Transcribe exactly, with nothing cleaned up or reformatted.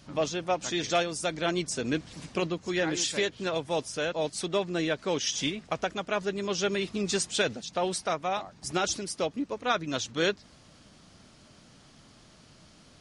Warzywa przyjeżdżają z zagranicy. My produkujemy świetne owoce o cudownej jakości, a tak naprawdę nie możemy ich nigdzie sprzedać. Ta ustawa w znacznym stopniu poprawi nasz byt.